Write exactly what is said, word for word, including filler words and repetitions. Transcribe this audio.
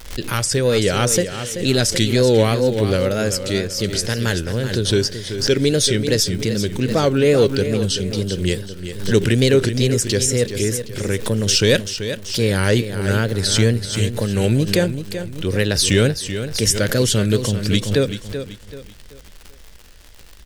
hace o ella hace, y las que yo hago, pues la verdad es que siempre están mal, ¿no? Entonces termino siempre sintiéndome culpable o termino sintiendo miedo. Lo primero que tienes que hacer es reconocer que hay una agresión económica, tu relación, que está causando conflicto.